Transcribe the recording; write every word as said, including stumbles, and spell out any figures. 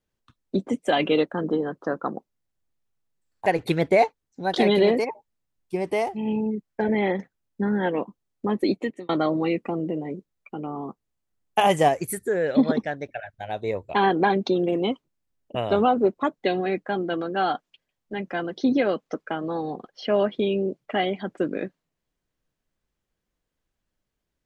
いつつあげる感じになっちゃうかも。から決めて。今から決めて。決めて。えーっとね、なんだろう。まずいつつまだ思い浮かんでないから。あ、じゃあいつつ思い浮かんでから並べようか。あ、ランキングね。うん、まずパッて思い浮かんだのが、なんかあの企業とかの商品開発部